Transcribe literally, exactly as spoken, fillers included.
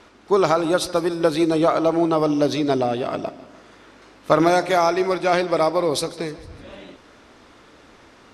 कुल हल यस्तविल लज़ीना यअलमून वल्लज़ीना ला यअलम। फरमाया कि आलिम और जाहिल बराबर हो सकते हैं?